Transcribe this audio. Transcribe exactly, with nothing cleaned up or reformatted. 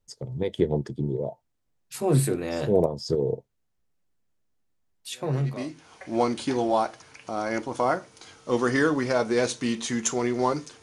ですからね、基本的には。そうですよね。そうなんですよ。しかもなんか、one kilowatt uh, amplifier. Over here we have the S B two twenty-one